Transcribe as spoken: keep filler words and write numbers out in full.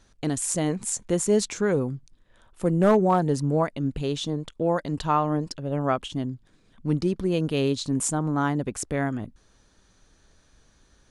In a sense, this is true, for no one is more impatient or intolerant of interruption when deeply engaged in some line of experiment.